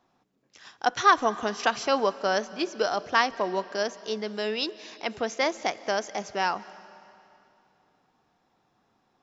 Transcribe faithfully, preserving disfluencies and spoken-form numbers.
Apart from construction workers, this will apply for workers in the marine and process sectors as well.